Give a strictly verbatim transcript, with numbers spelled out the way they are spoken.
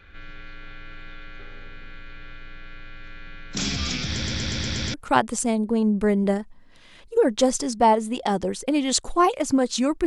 cried the sanguine Brenda. "You are just as bad as the others, and it is quite as much your